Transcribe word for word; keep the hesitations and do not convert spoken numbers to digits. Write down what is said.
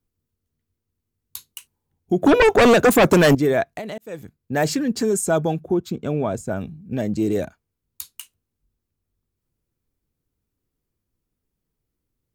Hukumar ƙwallon ƙafa ta Najeriya N F F na shirin canza sabon kocin 'yan wasan Najeriya.